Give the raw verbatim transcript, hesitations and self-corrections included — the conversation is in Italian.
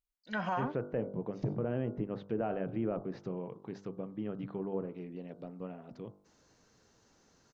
Nel Ah, frattempo, contemporaneamente in ospedale arriva questo, questo bambino di colore che viene abbandonato